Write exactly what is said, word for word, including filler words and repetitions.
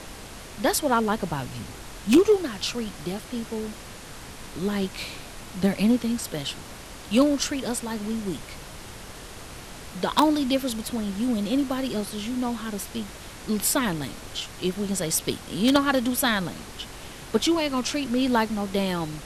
That's what I like about you. You do not treat deaf people like they're anything special. You don't treat us like we weak. The only difference between you and anybody else is you know how to speak sign language, if we can say speak. You know how to do sign language. But you ain't gonna treat me like no damn